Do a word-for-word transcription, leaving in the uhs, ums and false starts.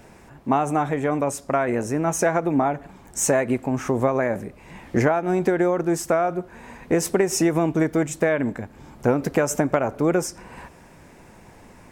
mas na região das praias e na Serra do Mar segue com chuva leve. Já no interior do estado, expressiva amplitude térmica, tanto que as temperaturas